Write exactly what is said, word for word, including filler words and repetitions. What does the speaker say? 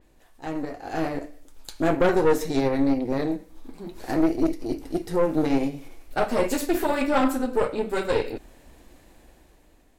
And uh, my brother was here in England, mm-hmm. and he, he, he told me... Okay, just before we go on to the bro- your brother...